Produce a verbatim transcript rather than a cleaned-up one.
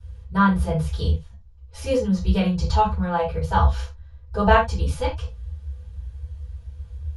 Nonsense, Keith. Susan was beginning to talk more like herself. Go back to be sick?